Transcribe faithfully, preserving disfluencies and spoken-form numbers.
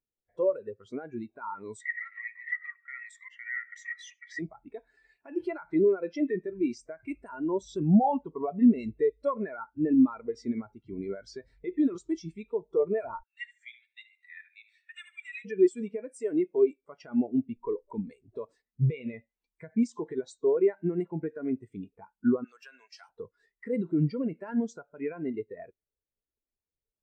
l'attore del personaggio di Thanos, che tra l'altro ho incontrato a Lucca l'anno scorso, era una persona super simpatica, ha dichiarato in una recente intervista che Thanos molto probabilmente tornerà nel Marvel Cinematic Universe e più nello specifico tornerà nel film degli Eterni. Andiamo quindi a leggere le sue dichiarazioni e poi facciamo un piccolo commento. Bene, capisco che la storia non è completamente finita, lo hanno già annunciato. Credo che un giovane Thanos apparirà negli Eterni.